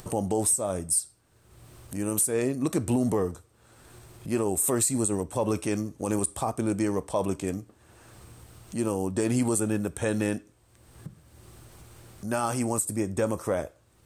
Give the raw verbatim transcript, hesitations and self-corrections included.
on both sides. You know what I'm saying? Look at Bloomberg. You know, first he was a Republican when it was popular to be a Republican. You know, then he was an independent. Now he wants to be a Democrat.